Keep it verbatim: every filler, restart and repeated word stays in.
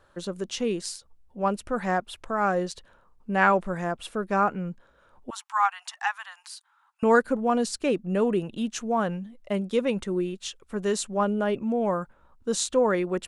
of the chase, once perhaps prized, now perhaps forgotten, was brought into evidence, nor could one escape noting each one and giving to each, for this one night more, the story which